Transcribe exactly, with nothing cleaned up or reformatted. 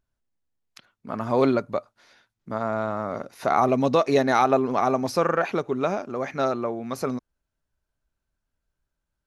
ما انا هقول لك بقى. ما فعلى مدار يعني على على مسار الرحله كلها، لو احنا لو مثلا